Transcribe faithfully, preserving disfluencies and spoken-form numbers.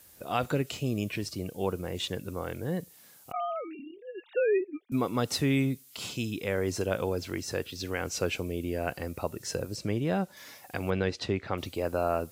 I've got a keen interest in automation at the moment. My, my two key areas that I always research is around social media and public service media. And when those two come together,